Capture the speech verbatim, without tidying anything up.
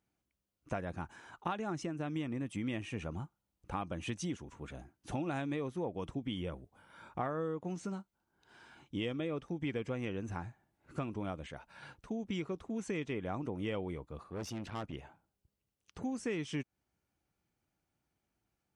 大家看，阿亮现在面临的局面是什么？他本是技术出身，从来没有做过 to B 业务，而公司呢，也没有 to B 的专业人才。更重要的是 to B 和 to C 这两种业务有个核心差别。to C 是